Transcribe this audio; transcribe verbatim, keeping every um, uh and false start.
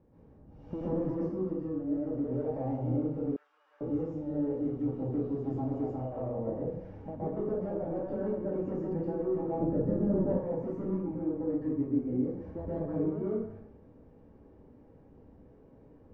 Officially video को entry दे दी गई है, तो आप खरीदिए।